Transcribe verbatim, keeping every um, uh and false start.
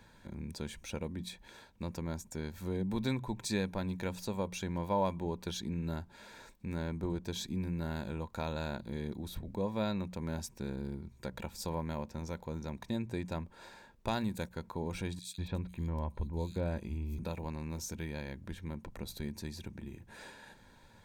coś przerobić. Natomiast w budynku, gdzie pani Krawcowa przejmowała, było też inne, były też inne lokale usługowe, natomiast ta Krawcowa miała ten zakład zamknięty i tam pani taka koło sześćdziesiątki myła podłogę i darła na nas ryja, jakbyśmy po prostu jej coś zrobili.